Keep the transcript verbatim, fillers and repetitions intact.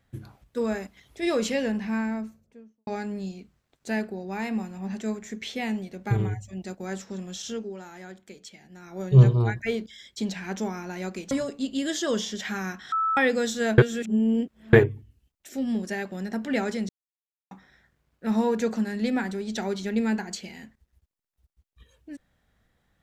对，就有些人他就说你在国外嘛，然后他就去骗你的爸妈，嗯说你在国外出什么事故啦，要给钱呐、或者你在国外嗯嗯，被警察抓了要给钱。有一一个是有时差，二一个是就是嗯，对，父母在国内他不了解，然后就可能立马就一着急就立马打钱。